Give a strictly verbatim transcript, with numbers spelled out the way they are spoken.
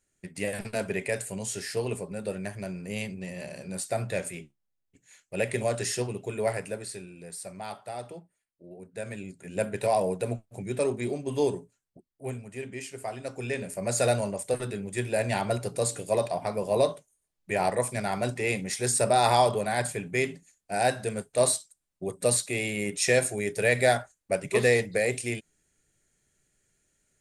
مديانا بريكات في نص الشغل، فبنقدر ان احنا ن- ايه ن- نستمتع فيه. ولكن وقت الشغل كل واحد لابس السماعه بتاعته، وقدام اللاب بتاعه او قدام الكمبيوتر، وبيقوم بدوره، والمدير بيشرف علينا كلنا. فمثلا ولنفترض المدير لاني عملت تاسك غلط او حاجه غلط، بيعرفني انا عملت ايه. مش لسه بقى هقعد وانا قاعد في البيت اقدم التاسك، والتاسك يتشاف ويتراجع بعد كده بص، يتبعت لي.